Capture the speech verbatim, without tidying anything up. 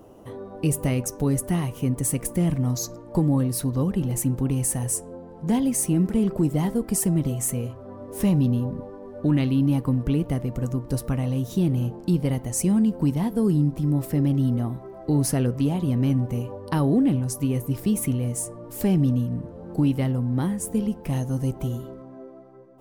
Está expuesta a agentes externos como el sudor y las impurezas. Dale siempre el cuidado que se merece. Feminine, una línea completa de productos para la higiene, hidratación y cuidado íntimo femenino. Úsalo diariamente, aún en los días difíciles. Feminine, cuida lo más delicado de ti.